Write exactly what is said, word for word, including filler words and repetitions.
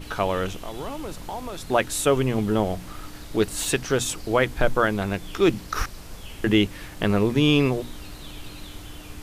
colors. Aroma is almost like Sauvignon Blanc with citrus, white pepper, and then a good acidity and a lean